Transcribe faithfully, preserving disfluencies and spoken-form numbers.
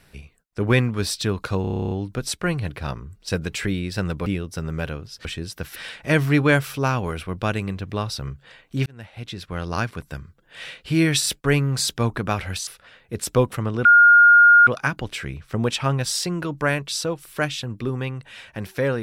The wind was still cold, but spring had come, said the trees and the fields and the meadows, bushes, the f- everywhere flowers were budding into blossom, even the hedges were alive with them. Here spring spoke about herself. It spoke from a little apple tree, from which hung a single branch so fresh and blooming and fairly